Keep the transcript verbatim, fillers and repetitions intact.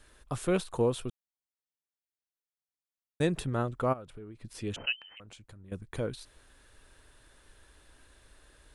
Our first course was then to Mount Guards, where we could see a country come near the coast.